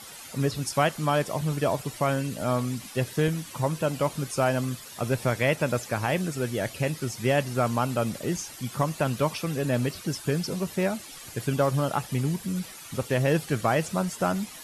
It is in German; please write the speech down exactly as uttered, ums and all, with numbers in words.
Und mir ist beim zweiten Mal jetzt auch nur wieder aufgefallen, ähm, der Film kommt dann doch mit seinem, also er verrät dann das Geheimnis oder die Erkenntnis, wer dieser Mann dann ist, die kommt dann doch schon in der Mitte des Films ungefähr. Der Film dauert hundertacht Minuten und auf der Hälfte weiß man es dann.